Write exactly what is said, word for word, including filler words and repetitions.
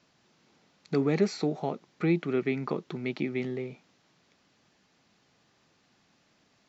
the weather so hot pray to the rain god to make it rain leh